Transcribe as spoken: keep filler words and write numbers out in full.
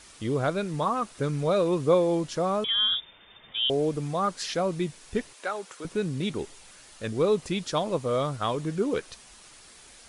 You haven't marked them well, though, Charlie. Oh, the marks shall be picked out with a needle, and we'll teach Oliver how to do it.